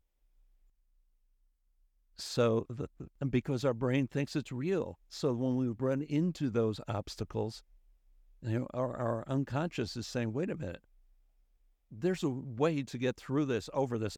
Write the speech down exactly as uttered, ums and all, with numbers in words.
So, the, because our brain thinks it's real. So when we run into those obstacles, you know, our, our unconscious is saying, wait a minute, there's a way to get through this, over this.